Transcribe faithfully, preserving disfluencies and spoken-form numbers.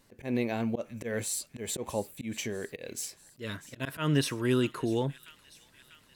depending on what their their so-called future is. Yeah, and I found this really cool.